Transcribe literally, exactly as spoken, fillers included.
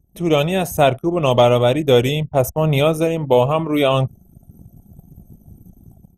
طولانی از سرکوب و نابرابری داریم، پس ما نیاز داریم با هم روی آن